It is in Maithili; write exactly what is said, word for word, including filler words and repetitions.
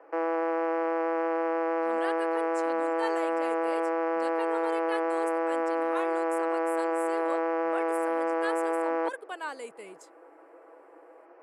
हमरा तखन छगुन्ता लागि जाइत अछि जखन हमर एकटा दोस्त अनचिन्हार लोकसभक सङ्ग सेहो बड्ड सहजतासँ सम्पर्क बना लैत अछि।